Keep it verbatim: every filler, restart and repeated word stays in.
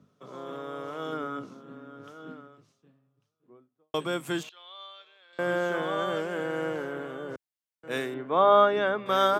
به فشار ای وای من